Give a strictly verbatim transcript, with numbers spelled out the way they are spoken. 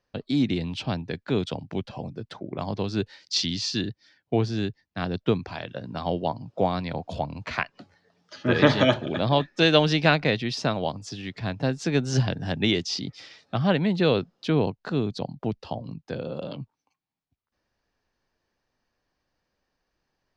一连串的各种不同的图，然后都是骑士或是拿着盾牌人，然后往蝸牛狂砍的一些图，然后这些东西大家可以去上网自己去看，但这个是很很猎奇，然后它里面就有就有各种不同的